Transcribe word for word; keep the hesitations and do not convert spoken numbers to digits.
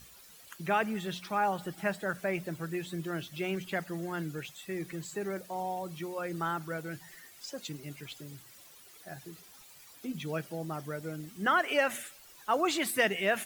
God uses trials to test our faith and produce endurance. James chapter one, verse two. Consider it all joy, my brethren. Such an interesting passage. Be joyful, my brethren. Not if. I wish it said if.